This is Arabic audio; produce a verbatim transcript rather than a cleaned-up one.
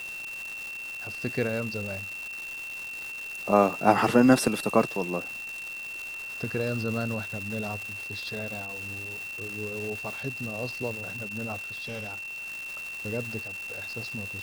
هفتكر ايام زمان. اه انا حرفيا نفس اللي افتكرته والله. افتكر ايام زمان واحنا بنلعب في الشارع و... و... وفرحتنا اصلا واحنا بنلعب في الشارع. بجد كان احساس مش